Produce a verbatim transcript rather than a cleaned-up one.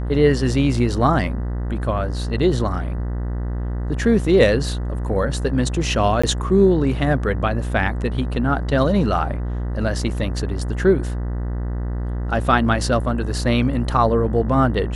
it is as easy as lying, because it is lying. The truth is, of course, that Mister Shaw is cruelly hampered by the fact that he cannot tell any lie unless he thinks it is the truth. I find myself under the same intolerable bondage.